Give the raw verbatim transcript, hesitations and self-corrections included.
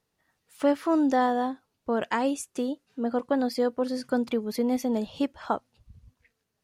Fue fundada por Ice-T, mejor conocido por sus contribuciones en el hip hop.